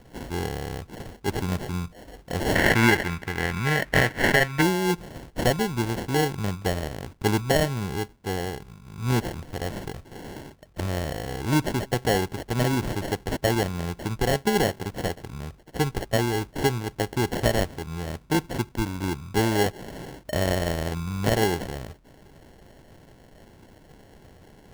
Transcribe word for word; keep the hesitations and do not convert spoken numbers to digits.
этим свеженького. Ну, а в саду, в саду, безусловно, да, колебания это не очень хорошо. Лучше уж такая вот установившаяся постоянная температура отрицательная, чем постоянно, чем вот такие вот царапания от оттепели до э, мороза.